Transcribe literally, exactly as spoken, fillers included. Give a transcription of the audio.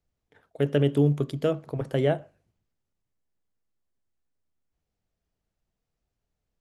Cuéntame tú un poquito cómo está allá.